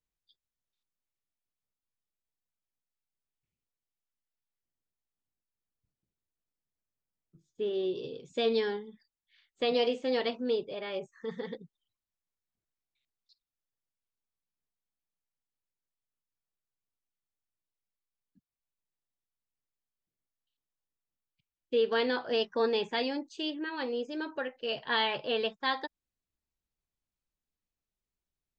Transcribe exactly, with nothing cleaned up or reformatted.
Sí, señor, señor y señor Smith, era eso. Sí, bueno, eh, con esa hay un chisme buenísimo porque ah, él está